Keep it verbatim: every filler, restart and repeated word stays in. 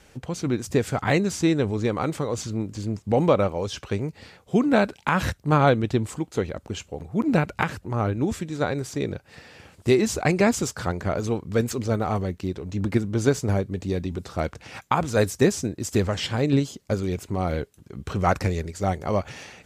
Impossible ist der für eine Szene, wo sie am Anfang aus diesem, diesem Bomber da rausspringen, hundertacht Mal mit dem Flugzeug abgesprungen. hundertacht Mal, nur für diese eine Szene. Der ist ein Geisteskranker, also wenn es um seine Arbeit geht und die Be- Besessenheit, mit der er die betreibt. Abseits dessen ist der wahrscheinlich, also jetzt mal, privat kann ich ja nichts sagen, aber